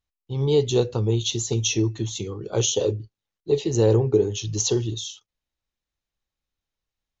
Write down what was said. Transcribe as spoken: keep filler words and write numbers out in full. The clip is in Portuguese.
Imediatamente sentiu que o senhor Achebe lhe fizera um grande desserviço.